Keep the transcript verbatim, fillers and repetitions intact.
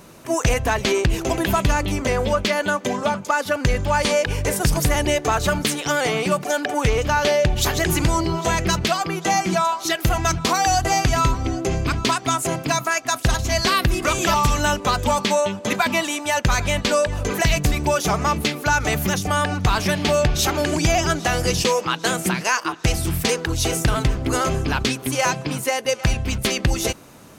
pour étaler. Combien de fatra qui met hôtel dans couloir pas jamais nettoyer. Et ça se concerne pas jamais si un yo prendre pour égarer. Chaque petit monde moi cap dormir d'ailleurs. Jeune femme à coyo d'ailleurs. Ak papa son travail cap chercher la vie meilleure. Bloc dans le pas trop gros. Li pas gen lumière, pas gen d'eau. V'lait expliquer jamais vivre là mais franchement pas jeune mot. Chameau mouillé en dans réchaud. Madame Sarah a fait souffler pour j'estendre. Prends la pitié ak misère depuis le petit bouger.